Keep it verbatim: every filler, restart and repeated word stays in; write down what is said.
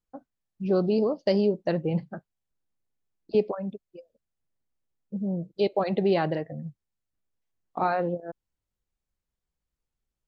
जो भी हो सही उत्तर देना। ये पॉइंट हम्म ये पॉइंट भी याद रखना। और